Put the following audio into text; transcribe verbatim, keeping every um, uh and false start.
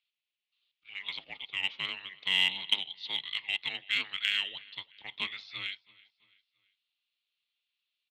يعني لازم برضه تبقى فاهم أنت ص اللي قدامك بيعمل إيه وأنت ترد عليه إزاي.